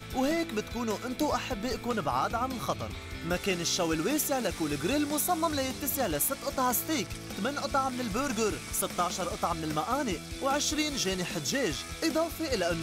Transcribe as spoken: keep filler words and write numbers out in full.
وهيك بتكونوا انتو أحبائكم بعاد عن الخطر. مكان الشوي الواسع لكول جريل مصمم ليتسع لست قطع ستيك، ثمان قطع من البرجر، ستة عشر قطعة من المقانق، وعشرين جانح دجاج، إضافة إلى